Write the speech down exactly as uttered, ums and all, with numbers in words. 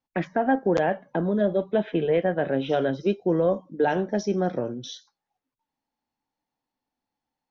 Està decorat amb una doble filera de rajoles bicolor blanques i marrons.